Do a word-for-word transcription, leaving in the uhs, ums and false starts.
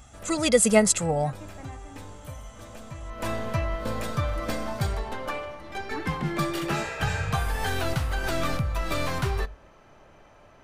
Truly does against rule.